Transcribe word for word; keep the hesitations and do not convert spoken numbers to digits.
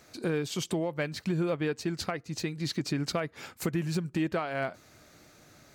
øh, så store vanskeligheder ved at tiltrække de ting, de skal tiltrække, for det er ligesom det, der er